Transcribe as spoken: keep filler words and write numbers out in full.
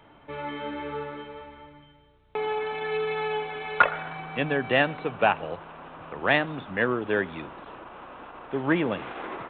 In their dance of battle, the Rams mirror their youth. The reeling,